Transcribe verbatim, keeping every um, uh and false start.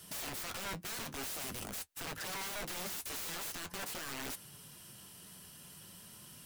and for unbearable savings, from premium beef to showstopper fries.